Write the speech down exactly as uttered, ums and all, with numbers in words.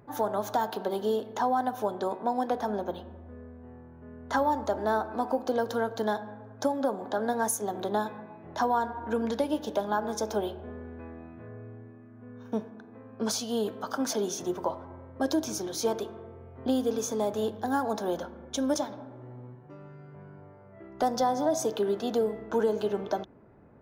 Phone of ꯇꯥꯈꯤꯕꯗꯒꯤ ꯊꯋꯥꯟꯅ ꯐꯣꯟꯗꯨ ꯃꯉꯣꯟꯗ ꯊꯝꯂꯕꯅꯤ꯫ ꯊꯋꯥꯟ ꯇꯞꯅ ꯃꯀꯣꯛꯇꯨ ꯂꯧꯊꯣꯔꯛꯇꯨꯅ ꯊꯣꯡꯗ ꯑꯃꯨꯛ ꯇꯞꯅ ꯉꯥꯁꯤꯜꯂꯝꯗꯨꯅ ꯊꯋꯥꯟ ꯔꯨꯝꯗꯨꯗꯒꯤ ꯈꯤꯇꯪ ꯂꯥꯞꯅ ꯆꯠꯊꯣꯔꯛꯏ꯫ ꯃꯁꯤꯒꯤ ꯄꯥꯈꯪ ꯁꯔꯤꯁꯤꯗꯤꯕꯀꯣ ꯃꯇꯨ ꯊꯤꯖꯤꯜꯂꯨꯁꯨ ꯌꯥꯗꯦ꯫ ꯂꯤꯗ ꯂꯤꯁꯜꯂꯗꯤ ꯑꯉꯥꯡ ꯑꯣꯟꯊꯣꯔꯛꯏꯗꯣ ꯆꯨꯝꯕꯖꯥꯠꯅꯤ꯫ ꯇꯟꯖꯥꯁꯤꯗ ꯁꯦꯀ꯭ꯌꯨꯔꯤꯇꯤꯗꯨ ꯄꯨꯔꯦꯜꯒꯤ ꯔꯨꯝ ꯇꯝ